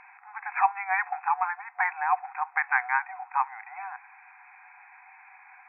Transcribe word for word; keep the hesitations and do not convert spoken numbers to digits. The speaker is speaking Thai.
มันจะทำยังไงผมทำอะไรไม่เป็นแล้วผมทำเป็นแต่งานที่ผมทำอยู่เนี่ย